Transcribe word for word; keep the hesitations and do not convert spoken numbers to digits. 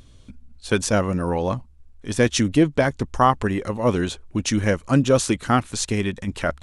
said Savonarola, is that you give back the property of others which you have unjustly confiscated and kept.